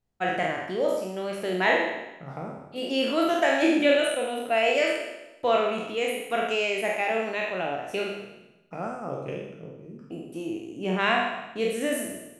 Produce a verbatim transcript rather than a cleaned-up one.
Alternativo, si no estoy mal. Ajá. Y y justo también yo los conozco a ellos por B-T-S, porque sacaron una colaboración. Ah, okey, okey. Y y y ajá, y entonces